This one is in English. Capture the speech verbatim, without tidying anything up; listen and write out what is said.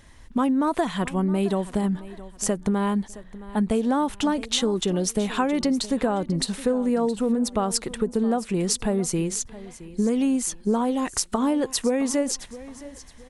"My mother had one made of them," said the man, and they laughed like children as they hurried into the garden to fill the old woman's basket with the loveliest posies. Lilies, lilacs, violets, roses.